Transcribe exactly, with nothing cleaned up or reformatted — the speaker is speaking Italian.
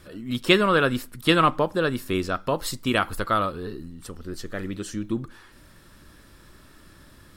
gli chiedono, della dif- chiedono a Pop della difesa. Pop si tira questa qua, eh, cioè, potete cercare il video su YouTube,